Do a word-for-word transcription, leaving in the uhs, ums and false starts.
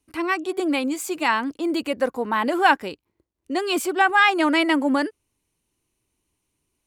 नोंथाङा गिदिंनायनि सिगां इन्डिकेटरखौ मानो होआखै? नों एसेब्लाबो आइनायाव नायनांगौमोन!